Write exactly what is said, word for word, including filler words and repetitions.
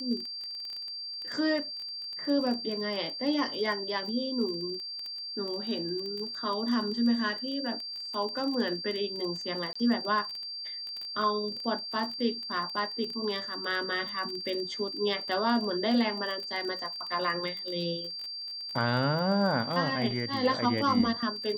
อืม คือ คือแบบยังไงอะ ก็อย่าง อย่าง อย่างที่หนู หนูเห็นเขาทำ ใช่ไหมคะ ที่แบบเขาก็เหมือนเป็นอีก หนึ่ง เสียงแหละ ที่แบบว่า เอาขวดพลาสติก ฝาพลาสติกพวกเนี้ยค่ะ มา มาทำเป็นชุดเนี่ย แต่ว่าเหมือนได้แรงบันดาลใจมาจากปะการังในทะเล อา เออ ใช่ ไอเดียดี ๆ แล้วเขาก็ไอเดียดี เอามาทำเป็น